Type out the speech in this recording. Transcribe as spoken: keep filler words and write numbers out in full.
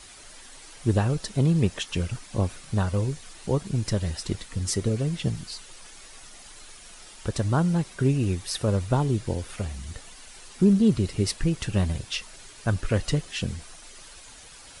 without any mixture of narrow or interested considerations. But a man that grieves for a valuable friend, who needed his patronage and protection,